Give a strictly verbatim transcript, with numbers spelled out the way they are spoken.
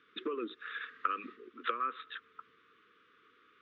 as well as um, vast